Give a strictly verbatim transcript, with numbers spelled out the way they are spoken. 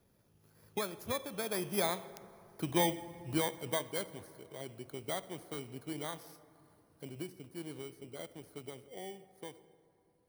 Well, it's not a bad idea to go beyond, above the atmosphere, right? Because the atmosphere is between us and the distant universe, and the atmosphere does all sorts